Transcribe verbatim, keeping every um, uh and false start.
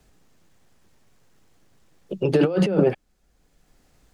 دلوقتي ما